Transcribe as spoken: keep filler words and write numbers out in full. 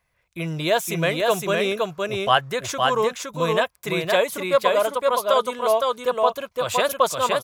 India cement कंपनीन उपाध्यक्ष करून म्हयन्याक त्रेचाळीस रुपया पगाराचो प्रस्ताव दिल्लो तें पत्र कशेंच पचना म्हाका.